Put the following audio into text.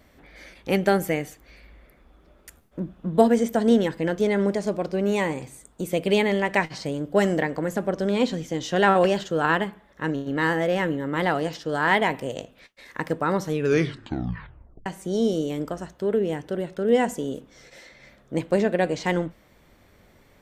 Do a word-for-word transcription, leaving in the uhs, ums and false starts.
Entonces, vos ves estos niños que no tienen muchas oportunidades y se crían en la calle y encuentran como esa oportunidad, ellos dicen, yo la voy a ayudar a mi madre, a mi mamá, la voy a ayudar a que, a que podamos salir de esto. Así, en cosas turbias, turbias, turbias, y después yo creo que ya en un